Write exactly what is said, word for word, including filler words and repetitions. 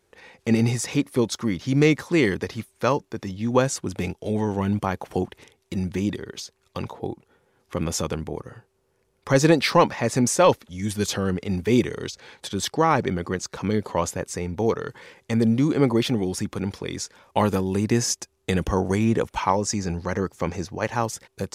And in his hate-filled screed, he made clear that he felt that the U S was being overrun by, quote, invaders, unquote, from the southern border. President Trump has himself used the term invaders to describe immigrants coming across that same border. And the new immigration rules he put in place are the latest in a parade of policies and rhetoric from his White House that's